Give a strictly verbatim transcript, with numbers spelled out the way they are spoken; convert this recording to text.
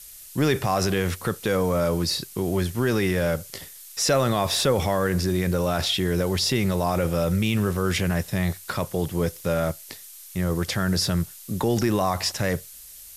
really positive. Crypto uh, was was really uh, selling off so hard into the end of last year that we're seeing a lot of uh, mean reversion, I think, coupled with uh, you know return to some Goldilocks type